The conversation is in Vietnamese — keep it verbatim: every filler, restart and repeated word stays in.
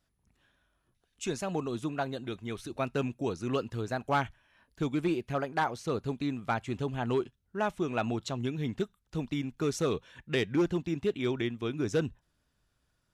Chuyển sang một nội dung đang nhận được nhiều sự quan tâm của dư luận thời gian qua. Thưa quý vị, theo lãnh đạo Sở Thông tin và Truyền thông Hà Nội, loa phường là một trong những hình thức thông tin cơ sở để đưa thông tin thiết yếu đến với người dân.